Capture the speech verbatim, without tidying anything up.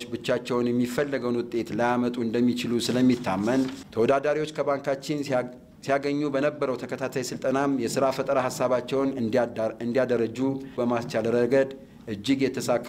ብቻቸውን የሚፈልገውን ውጤት ላያመጡ እንደሚችሉ ስለሚታመን ተወዳዳሪዎች ከባንካችን ሲያገኙ በነበረው ተከታታይ ስልጠናም የሥራ ፈጠራ ሐሳባቸውን እንዲያደረጁ በማስቻል ረገድ እጅግ የተሳካ